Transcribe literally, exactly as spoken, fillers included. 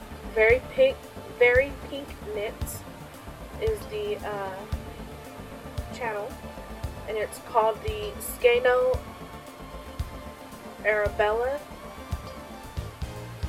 Very pink, very pink knits is the uh, channel, and it's called the Skano Arabella.